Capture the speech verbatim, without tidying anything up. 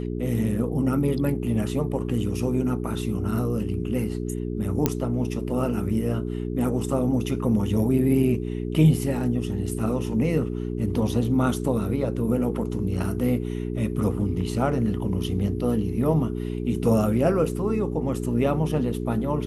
eh, una misma inclinación porque yo soy un apasionado del inglés. Me gusta mucho toda la vida, me ha gustado mucho y como yo viví quince años en Estados Unidos, entonces más todavía tuve la oportunidad de eh, profundizar en el conocimiento del idioma y todavía lo estudio como estudiamos el español.